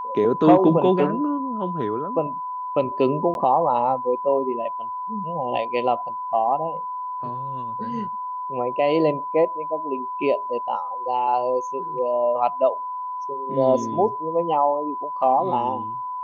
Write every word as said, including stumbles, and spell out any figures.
Kiểu tôi Không, cũng phần cố gắng, cứng, không hiểu lắm. phần phần cứng cũng khó mà, với tôi thì lại phần cứng là lại cái là phần khó đấy. Ồ, thế hả? Mấy cái liên kết với các linh kiện để tạo ra sự ờ, hoạt động, sự ờ, smooth Ừ, với nhau thì cũng khó mà. ừ.